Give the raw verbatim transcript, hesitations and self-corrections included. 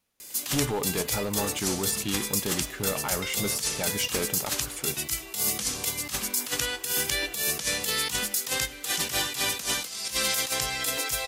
Hier wurden der Tullamore Dew Whisky und der Likör Irish Mist hergestellt und abgefüllt.